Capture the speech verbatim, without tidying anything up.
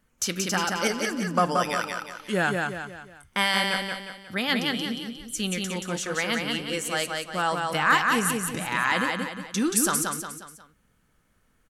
Tippy Top, top is, is bubbling up. up. Yeah. Yeah. yeah. And, and Randy, Randy, senior, senior tool pusher Randy, Randy, is like, like well, well that, that is bad. bad. Do, Do something. something.